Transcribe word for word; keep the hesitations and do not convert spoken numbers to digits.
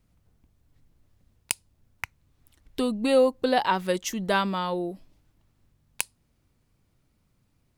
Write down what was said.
Togbɛwo kple avetu damawo.